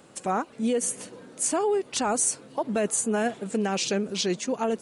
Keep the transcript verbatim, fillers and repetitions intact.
jest cały czas obecne w naszym życiu, ale